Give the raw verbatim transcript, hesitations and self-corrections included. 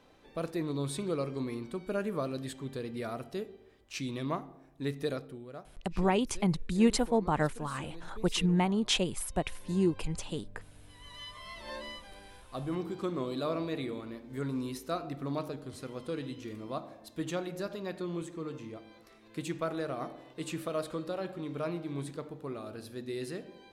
partendo da un singolo argomento per arrivare a discutere di arte, cinema, letteratura. A bright and beautiful butterfly, which many chase but few can take. Abbiamo qui con noi Laura Merione, violinista, diplomata al Conservatorio di Genova, specializzata in etnomusicologia, che ci parlerà e ci farà ascoltare alcuni brani di musica popolare svedese,